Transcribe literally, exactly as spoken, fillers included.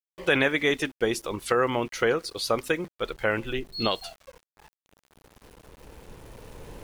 they navigated based on pheromone trails or something, but apparently not.